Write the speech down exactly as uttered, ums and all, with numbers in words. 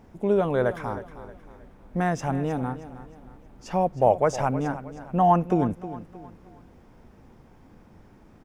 ทุกเรื่องเลยแหละค่ะแม่ฉันเนี่ยนะชอบบอกว่าฉันเนี่ยนอนตื่น